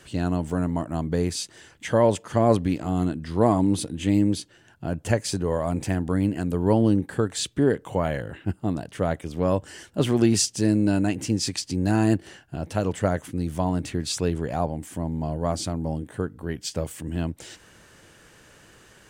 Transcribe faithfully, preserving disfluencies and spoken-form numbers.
piano, Vernon Martin on bass, Charles Crosby on drums, James uh, Texidor on tambourine, and the Roland Kirk Spirit Choir on that track as well. That was released in uh, nineteen sixty-nine, uh, title track from the Volunteered Slavery album from uh, Ross Sound Roland Kirk. Great stuff from him.